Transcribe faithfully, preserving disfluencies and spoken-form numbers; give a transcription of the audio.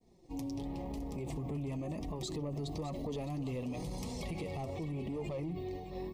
ये फ़ोटो लिया मैंने। और उसके बाद दोस्तों आपको जाना है लेयर में, ठीक है। आपको वीडियो फाइल